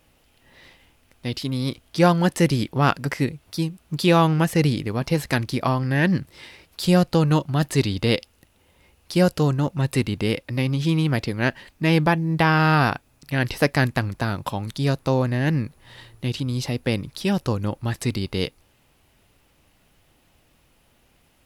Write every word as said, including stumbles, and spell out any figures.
ในที่นี้กิองมัตสึริวะก็คือกิองมัตสึริหรือว่าเทศกาลกิองนั้นเกียวโตโนะมัตสึริเดะเกียวโตโนะมัตสึริเดะในที่นี้หมายถึงว่าในบรรดางานเทศกาลต่างๆของเกียวโตนั้นในที่นี้ใช้เป็นเกียวโตโนะมัตสึริเดะ